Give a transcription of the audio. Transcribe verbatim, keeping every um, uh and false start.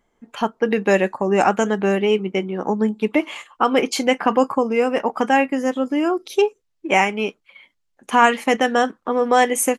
tatlı bir börek oluyor. Adana böreği mi deniyor onun gibi. Ama içinde kabak oluyor ve o kadar güzel oluyor ki yani tarif edemem ama maalesef